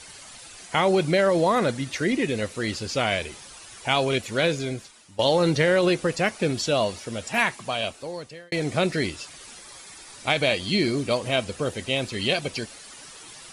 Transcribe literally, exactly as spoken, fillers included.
How would marijuana be treated in a free society? How would its residents voluntarily protect themselves from attack by authoritarian countries? I bet you don't have the perfect answer yet, but you're